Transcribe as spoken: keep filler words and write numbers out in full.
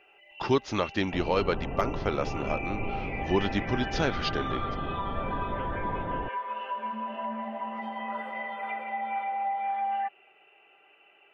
Kurz nachdem die Räuber die Bank verlassen hatten, wurde die Polizei verständigt.